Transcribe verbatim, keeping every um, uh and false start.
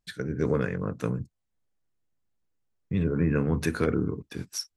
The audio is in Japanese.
しか出てこない、今頭に。緑のモンテカルロってやつ。